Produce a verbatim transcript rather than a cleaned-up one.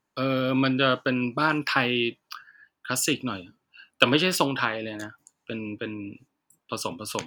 เออ มันจะเป็นบ้านไทย คลาสสิกหน่อย แต่ไม่ใช่ทรงไทยเลยนะ เป็น เป็นผสม ๆ